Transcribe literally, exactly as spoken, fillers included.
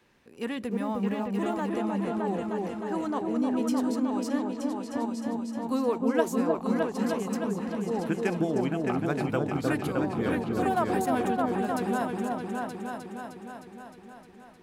예를 들면 우리가 코로나 때문에도 회원화 오님이 치솟은 것은 그걸 몰랐어요. 그걸 전혀 예측을 못했고 그때 뭐 오히려 망가진다고 그랬죠. 코로나 발생할 줄도 몰랐지만